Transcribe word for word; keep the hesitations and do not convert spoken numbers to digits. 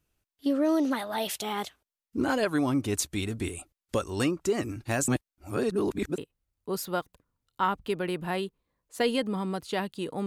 You ruined my life, Dad. Not everyone gets B two B, but LinkedIn has... उस वक्त आपके बड़े भाई सैयद मोहम्मद शाह की उम्र